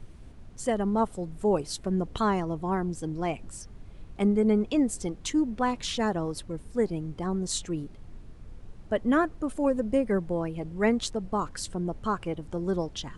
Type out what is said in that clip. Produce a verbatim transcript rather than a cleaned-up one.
said a muffled voice from the pile of arms and legs, and in an instant two black shadows were flitting down the street. But not before the bigger boy had wrenched the box from the pocket of the little chap.